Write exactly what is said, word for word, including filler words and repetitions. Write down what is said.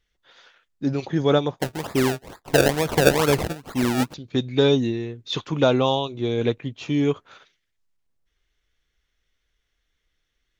Et donc oui, voilà, moi franchement, c'est c'est vraiment, c'est vraiment la Chine qui, qui me fait de l'œil, et surtout la langue, euh, la culture.